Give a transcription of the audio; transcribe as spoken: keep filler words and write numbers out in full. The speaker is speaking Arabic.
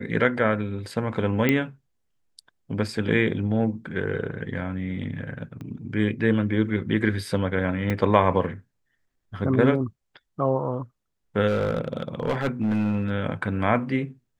يرجع السمكة للمية. بس الايه الموج آه، يعني آه، بي- دايما بيجري بيجري في السمكة، يعني ايه يطلعها بره. واخد بالك. تمام. اه اه. فواحد من كان معدي،